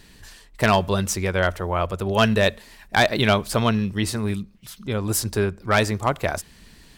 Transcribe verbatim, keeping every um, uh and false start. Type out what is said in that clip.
kind of all blends together after a while. But the one that I, you know, someone recently, you know, listened to Rising podcast.